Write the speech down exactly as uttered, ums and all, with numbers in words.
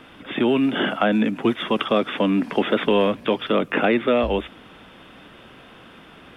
Ein Impulsvortrag von Professor Doktor Kaiser aus